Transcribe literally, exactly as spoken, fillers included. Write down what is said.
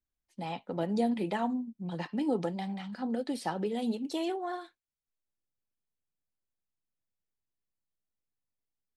nè, rồi bệnh nhân thì đông, mà gặp mấy người bệnh nặng nặng không nữa tôi sợ bị lây nhiễm chéo á.